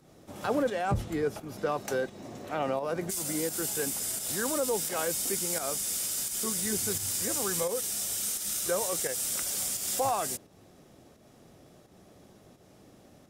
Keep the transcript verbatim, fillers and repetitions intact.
I wanted to ask you some stuff that, I don't know, I think people would be interested in. You're one of those guys, speaking of, who uses, do you have a remote? No? Okay. Fog.